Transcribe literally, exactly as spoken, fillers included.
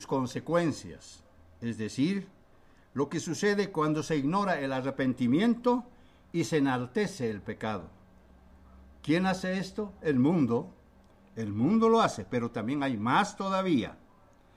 consecuencias, es decir, lo que sucede cuando se ignora el arrepentimiento y se enaltece el pecado. ¿Quién hace esto? El mundo. El mundo lo hace, pero también hay más todavía.